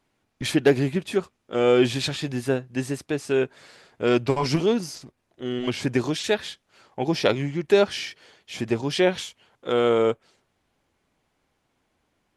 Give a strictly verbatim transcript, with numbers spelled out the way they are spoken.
Je fais de l'agriculture. Euh, j'ai cherché des, euh, des espèces euh, euh, dangereuses. On- je fais des recherches. En gros, je suis agriculteur, je, je fais des recherches. Euh,